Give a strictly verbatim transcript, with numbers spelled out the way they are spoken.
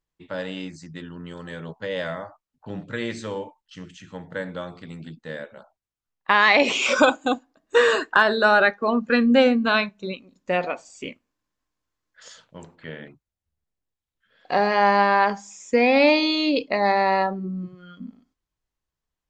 paesi dell'Unione Europea, compreso, ci, ci comprendo anche l'Inghilterra. Ah, ecco. Allora, comprendendo anche l'Inghilterra, sì. Ok. Eh, sei, ehm,